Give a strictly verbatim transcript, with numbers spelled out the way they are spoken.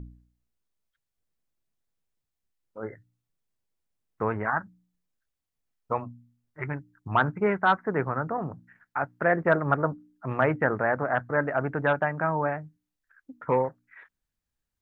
तो, तो यार तुम एक मिनट, मंथ के हिसाब से देखो ना तुम। अप्रैल चल मतलब मई चल रहा है तो अप्रैल अभी तो ज्यादा टाइम कहाँ हुआ है। तो